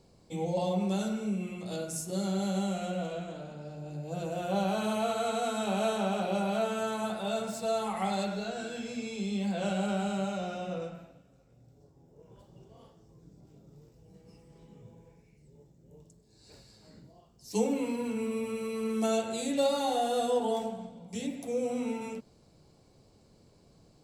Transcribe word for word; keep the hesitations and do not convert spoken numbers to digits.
ومن أساء فعليها ثم إلى ربكم